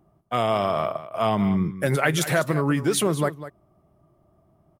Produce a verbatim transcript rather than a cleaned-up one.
Uh, um, and I just happened to read this one. I was like,